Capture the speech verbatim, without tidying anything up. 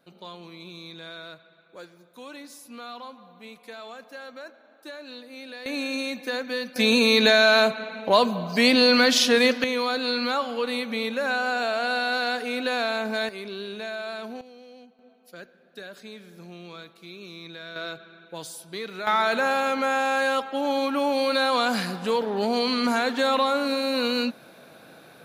طويلا واذكر اسم ربك وتبتل إليه تبتيلا رب المشرق والمغرب لا إله إلا هو فاتخذه وكيلا واصبر على ما يقولون واهجرهم هجرا